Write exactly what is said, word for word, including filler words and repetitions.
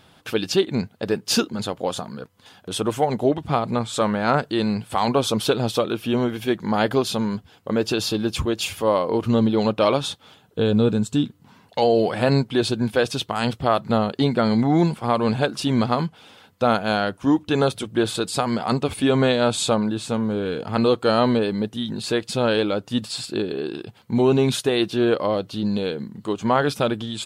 kvaliteten af den tid, man så bruger sammen med. Så du får en gruppepartner, som er en founder, som selv har solgt et firma. Vi fik Michael, som var med til at sælge Twitch for otte hundrede millioner dollars. Noget af den stil. Og han bliver så din faste sparringspartner en gang om ugen, for har du en halv time med ham. Der er group dinners, du bliver sat sammen med andre firmaer, som ligesom øh, har noget at gøre med, med din sektor, eller dit øh, modningsstadie og din øh, go-to-market-strategi.